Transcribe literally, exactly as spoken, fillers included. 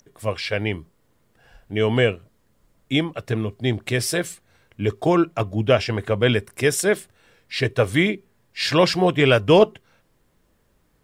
כבר שנים. אני אומר, אם אתם נותנים כסף, לכל אגודה שמקבלת כסף, שתביא שלוש מאות ילדות